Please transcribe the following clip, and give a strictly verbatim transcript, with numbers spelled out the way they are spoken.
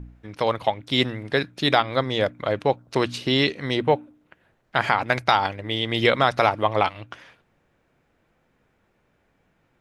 โซนของกินก็ที่ดังก็มีแบบไอ้พวกซูชิมีพวกอาหารต่างๆเนี่ยมีมีเยอะมากตลาดวังหลัง